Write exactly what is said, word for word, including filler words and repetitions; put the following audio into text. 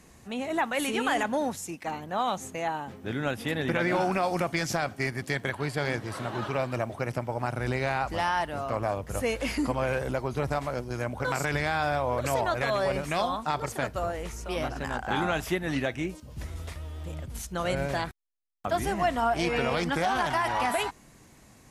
Es la, el ¿Sí? idioma de la música, ¿no? O sea... Del uno al cien... El Pero digo, uno, uno piensa, tiene, tiene prejuicio que es una cultura donde la mujer está un poco más relegada. Claro. Bueno, en todos lados, pero sí. como la cultura está de la mujer no, más relegada o no. No, se notó era, eso. ¿No? Ah, no perfecto. Se notó eso. Bien, no se notó. ¿Del uno al cien el iraquí? noventa. Eh. Entonces, bueno, eh, nos quedamos acá...